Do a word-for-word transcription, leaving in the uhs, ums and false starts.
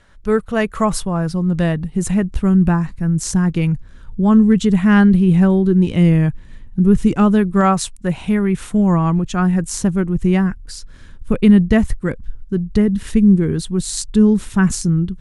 Burke lay crosswise on the bed, his head thrown back and sagging. One rigid hand he held in the air, and with the other grasped the hairy forearm which I had severed with the axe, for in a death grip the dead fingers were still fastened